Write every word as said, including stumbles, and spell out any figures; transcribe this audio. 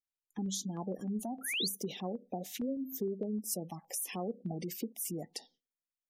Am Schnabelansatz ist die Haut bei vielen Vögeln zur Wachshaut modifiziert.